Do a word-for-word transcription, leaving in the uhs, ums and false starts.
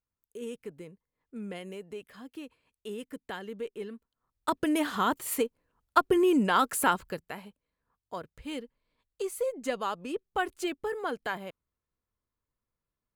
ایک دن میں نے دیکھا کہ ایک طالب علم اپنے ہاتھ سے اپنی ناک صاف کرتا ہے اور پھر اسے جوابی پرچے پر ملتا ہے۔